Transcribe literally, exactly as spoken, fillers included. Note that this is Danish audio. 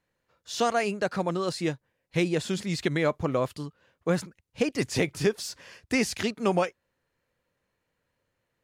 Så er der en, der kommer ned og siger, hey, jeg synes lige, I skal med op på loftet. Hvor jeg sådan, hey detectives, det er skridt nummer